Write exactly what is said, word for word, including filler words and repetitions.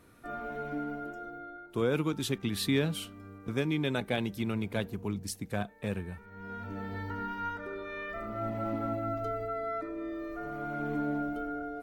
Το έργο της Εκκλησίας δεν είναι να κάνει κοινωνικά και πολιτιστικά έργα.